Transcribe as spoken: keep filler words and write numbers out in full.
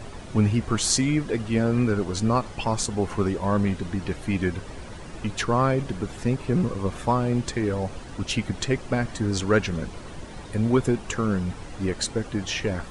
When he perceived again that it was not possible for the army to be defeated, he tried to bethink him of a fine tale which he could take back to his regiment, and with it turn the expected shaft